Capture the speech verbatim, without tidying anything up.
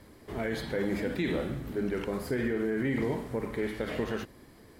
a esta iniciativa dende o Concello de Vigo, porque estas cosas